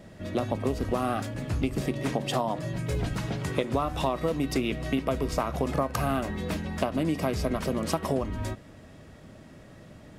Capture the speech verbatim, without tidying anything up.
แล้วผมรู้สึกว่านี่คือสิ่งที่ผมชอบเห็นว่าพอเริ่มมีจีบมีไปปรึกษาคนรอบข้างแต่ไม่มีใครสนับสนุนสักคน